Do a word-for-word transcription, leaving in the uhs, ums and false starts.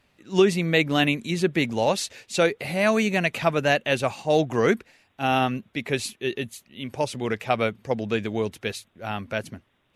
losing Meg Lanning is a big loss. So how are you going to cover that as a whole group? Um, because it's impossible to cover probably the world's best um, batsman.